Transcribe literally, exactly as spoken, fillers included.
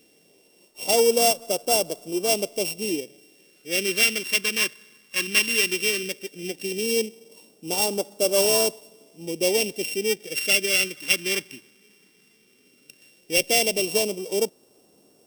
حول تطابق نظام التصدير ونظام الخدمات المالية لغير المقيمين مع مقتضيات مدونة السلوك الصادرة عن الاتحاد الأوروبي. يطالب الجانب الأوروبي